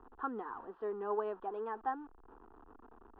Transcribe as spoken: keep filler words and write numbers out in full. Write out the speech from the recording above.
Come now, is there no way of getting at them?